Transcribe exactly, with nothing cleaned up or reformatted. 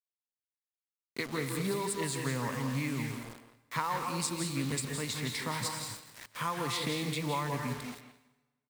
It reveals Israel and you, how easily you misplace your trust, how ashamed you are to be